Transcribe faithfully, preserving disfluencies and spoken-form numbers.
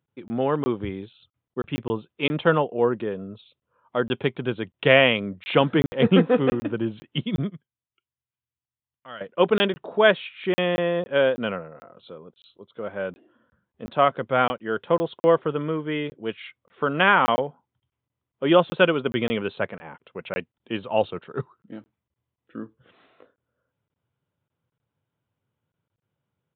more movies where people's internal organs are depicted as a gang jumping any food that is eaten. All right, open-ended question. Uh, no, no, no, no. So let's let's go ahead and talk about your total score for the movie, which for now. Oh, you also said it was the beginning of the second act, which I is also true. Yeah, true.